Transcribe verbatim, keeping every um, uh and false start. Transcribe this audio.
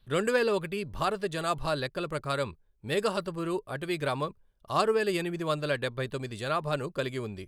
రెండువేల ఒకటి భారత జనాభా లెక్కల ప్రకారం మేఘహతుబురు అటవీ గ్రామం ఆరు వేల ఎనిమిది వందల డబ్బై తొమ్మిది జనాభాను కలిగి ఉంది.